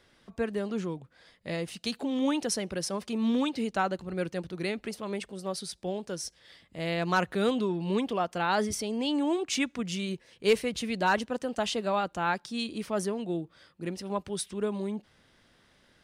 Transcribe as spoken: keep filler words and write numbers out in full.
perdendo o jogo. É, fiquei com muito essa impressão, fiquei muito irritada com o primeiro tempo do Grêmio, principalmente com os nossos pontas é, marcando muito lá atrás e sem nenhum tipo de efetividade para tentar chegar ao ataque e fazer um gol. O Grêmio teve uma postura muito